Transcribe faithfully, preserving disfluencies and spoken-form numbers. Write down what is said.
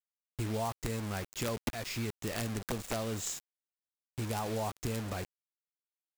He walked in like Joe Pesci at the end of Goodfellas. He got walked in by